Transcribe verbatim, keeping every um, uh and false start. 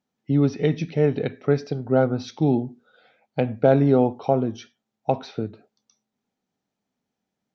He was educated at Preston Grammar School and Balliol College, Oxford.